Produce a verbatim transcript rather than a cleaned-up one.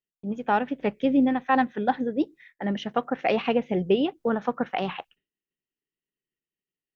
ان انت تعرفي تركزي ان انا فعلا في اللحظه دي انا مش هفكر في اي حاجه سلبيه ولا افكر في اي حاجه.